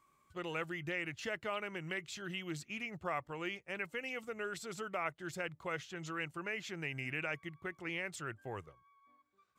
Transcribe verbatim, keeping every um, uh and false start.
hospital every day to check on him and make sure he was eating properly, and if any of the nurses or doctors had questions or information they needed, I could quickly answer it for them.